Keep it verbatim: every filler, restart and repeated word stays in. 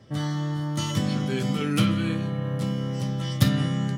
Je vais me lever